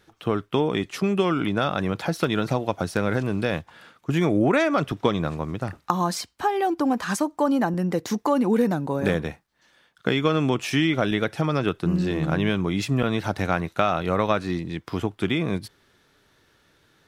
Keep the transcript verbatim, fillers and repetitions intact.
또 이 충돌이나 아니면 탈선 이런 사고가 발생을 했는데 그중에 올해만 두 건이 난 겁니다. 아, 십팔 년 동안 다섯 건이 났는데 두 건이 올해 난 거예요? 네네. 그러니까 이거는 뭐 주의 관리가 태만해졌든지 음. 아니면 뭐 이십 년이 다 돼가니까 여러 가지 이제 부속들이